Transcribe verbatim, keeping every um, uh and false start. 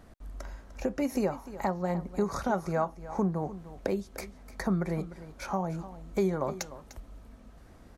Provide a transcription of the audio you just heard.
Rybuddio Elen uwchraddio hwnnw beic Cymru rhoi aelod.